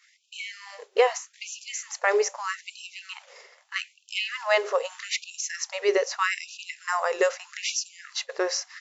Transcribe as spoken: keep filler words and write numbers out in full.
And yes, basically since primary school I've been having it. Like, I even went for English classes. Maybe that's why I feel like now I love English so much, because